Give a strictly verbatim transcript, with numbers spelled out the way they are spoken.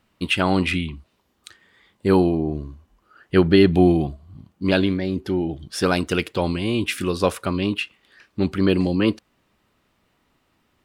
onde eu, eu bebo, me alimento, sei lá, intelectualmente, filosoficamente, num primeiro momento.